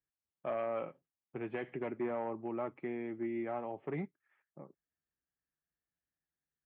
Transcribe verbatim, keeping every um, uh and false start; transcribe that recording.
reject कर दिया और बोला कि वी आर ऑफरिंग